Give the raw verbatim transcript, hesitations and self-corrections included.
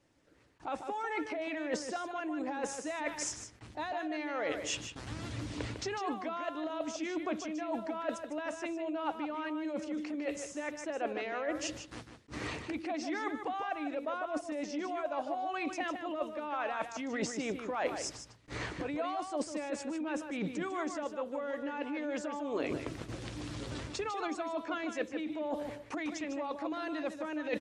A fornicator is someone who has sex at a marriage. Do you know God loves you, but you know God's blessing will not be on you if you commit sex at a marriage? Because your body, the Bible says, you are the holy temple of God after you receive Christ. But he also says we must be doers of the word, not hearers only. Do you know there's all kinds of people preaching, well, come on to the front of the